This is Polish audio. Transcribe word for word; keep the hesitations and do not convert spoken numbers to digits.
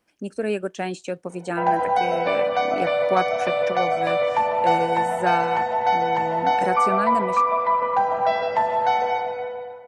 niektóre jego części odpowiedzialne, takie jak płat przedczołowy, za racjonalne myślenie.